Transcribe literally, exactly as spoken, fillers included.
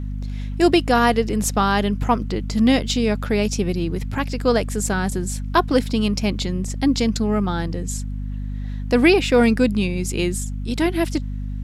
You'll be guided, inspired and prompted to nurture your creativity with practical exercises, uplifting intentions and gentle reminders. The reassuring good news is you don't have to